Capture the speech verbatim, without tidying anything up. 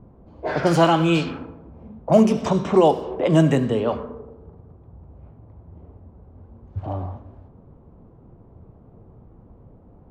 어떤 사람이 공기 펌프로 빼면 된대요.